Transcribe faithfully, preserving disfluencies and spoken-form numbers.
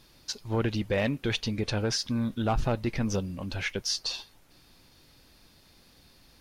wurde die Band durch den Gitarristen Luther Dickinson unterstützt.